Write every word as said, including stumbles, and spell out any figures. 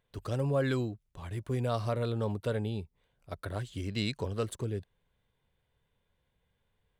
దుకాణం వాళ్ళు పాడైపోయిన ఆహారాలను అమ్ముతారని అక్కడ ఏదీ కొనదలచుకోలేదు.